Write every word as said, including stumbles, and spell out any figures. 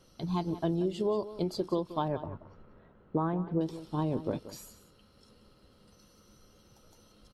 and had an unusual integral firebox lined with fire bricks.